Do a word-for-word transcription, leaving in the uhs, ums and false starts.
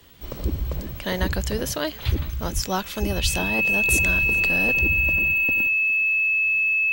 Can I not go through this way? Oh, it's locked from the other side. That's not good.